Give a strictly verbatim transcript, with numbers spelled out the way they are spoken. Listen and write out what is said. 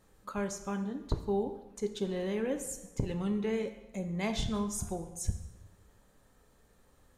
Correspondent for Titulares Telemundo and National Sports.